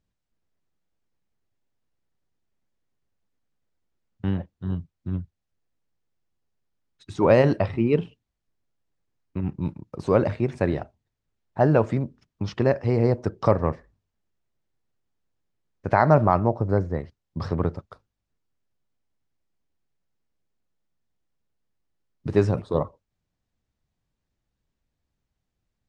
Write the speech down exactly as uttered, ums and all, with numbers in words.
مم. مم. مم. سؤال اخير. م- م- سؤال اخير سريع. هل لو في مشكله هي هي بتتكرر، تتعامل مع الموقف ده ازاي بخبرتك؟ بتزهق بسرعه.